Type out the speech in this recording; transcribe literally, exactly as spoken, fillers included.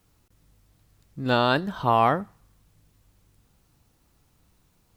男孩